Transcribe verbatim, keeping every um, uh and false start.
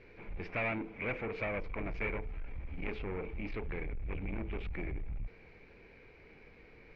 estaban reforzadas con acero y eso hizo que los minutos que